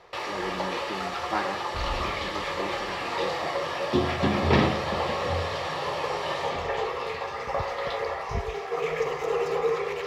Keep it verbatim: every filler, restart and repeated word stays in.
La iluminación para